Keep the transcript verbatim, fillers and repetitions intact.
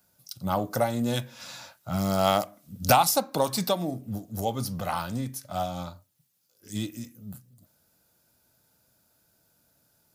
na Ukrajine. Dá sa proti tomu vôbec brániť?